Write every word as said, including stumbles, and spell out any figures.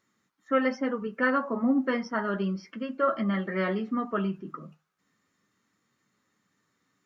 Suele ser ubicado como un pensador inscrito en el realismo político.